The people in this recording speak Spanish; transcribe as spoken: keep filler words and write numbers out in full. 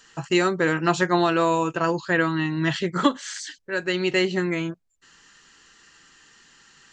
pero no sé cómo lo tradujeron en México, pero The Imitation Game.